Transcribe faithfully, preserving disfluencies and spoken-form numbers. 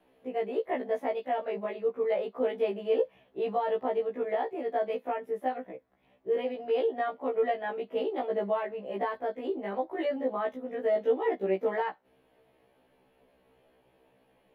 திகதி கடந்த சனிக்கிழமை வெளியிட்டுள்ள இக்குறுஞ்செய்தியில் இவ்வாறு பதிவிட்டுள்ள திருத்தந்தை பிரான்சிஸ் அவர்கள், இறைவின் மேல் நாம் கொண்டுள்ள நம்பிக்கை நமது வாழ்வின் யதார்த்தத்தை நமக்குள்ளிருந்து மாற்றுகின்றது என்றும் எடுத்துரைத்துள்ளார்.